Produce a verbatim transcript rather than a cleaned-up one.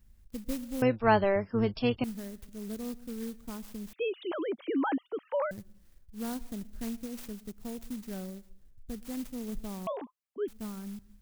The big boy brother who had taken her to the little Karoo crossing two months before, rough and prankish as the colt he drove, but gentle withal, was gone.